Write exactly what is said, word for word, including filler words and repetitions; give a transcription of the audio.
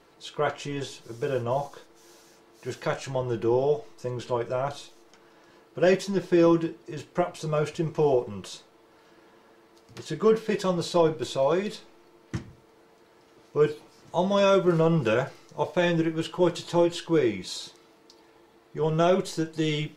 scratches, a bit of knock, just catch them on the door, things like that. But out in the field is perhaps the most important. It's a good fit on the side by side, but on my over and under I found that it was quite a tight squeeze. You'll note that the